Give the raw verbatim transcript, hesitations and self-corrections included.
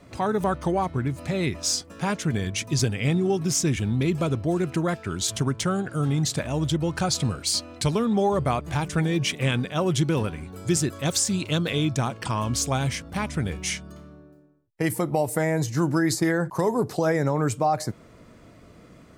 Part of our cooperative pays. Patronage is an annual decision made by the Board of Directors to return earnings to eligible customers. To learn more about patronage and eligibility, visit f c m a dot com slash patronage. Hey football fans, Drew Brees here. Kroger Play and Owner's Box